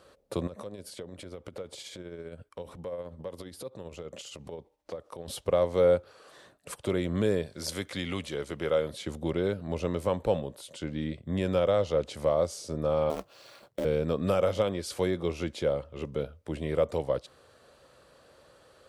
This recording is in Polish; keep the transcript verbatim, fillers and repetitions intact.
To na koniec chciałbym Cię zapytać o chyba bardzo istotną rzecz, bo taką sprawę, w której my, zwykli ludzie, wybierając się w góry, możemy Wam pomóc, czyli nie narażać Was na no, narażanie swojego życia, żeby później ratować.